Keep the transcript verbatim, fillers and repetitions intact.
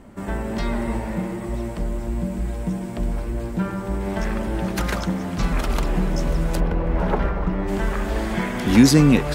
Using